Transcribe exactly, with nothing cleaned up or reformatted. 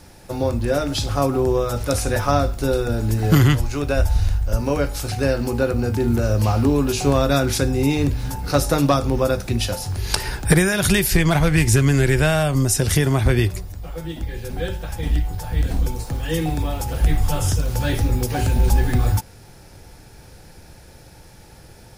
مونديال باش نحاولوا التصريحات اللي موجوده مواقف خلال المدرب نبيل معلول الشهراء الفنيين خاصه بعد مباراه كينشاسا. رضا الخليفي مرحبا بك زميلنا رضا، مساء الخير، مرحبا بك. مرحبا بك يا جمال، تحيه ليك وتحيه لكل المستمعين وترحيب خاص بضيفنا المباشر نبيل معلول.